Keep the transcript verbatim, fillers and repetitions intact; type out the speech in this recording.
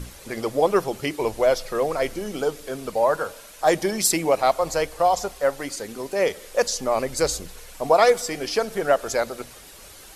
the wonderful people of West Tyrone. I do live in the border. I do see what happens. I cross it every single day. It's non-existent. And what I've seen is Sinn Féin representative